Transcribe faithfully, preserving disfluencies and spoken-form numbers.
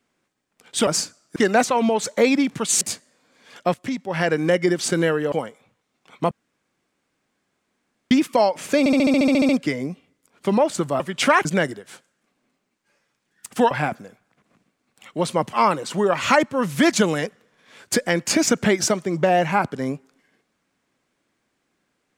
So again, that's almost eighty percent of people had a negative scenario point. My default thinking for most of us, if we track is negative. For what's happening. What's my honest? We're hyper vigilant to anticipate something bad happening.